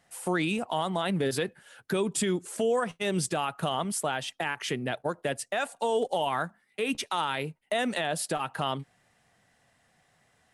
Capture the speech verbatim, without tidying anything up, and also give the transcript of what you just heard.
free online visit. Go to forhims.com slash action network. That's F O R H I M S dot com